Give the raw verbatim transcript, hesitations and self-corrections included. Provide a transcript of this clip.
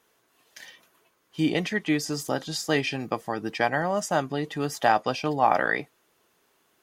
He introduces legislation before the General Assembly to establish a lottery.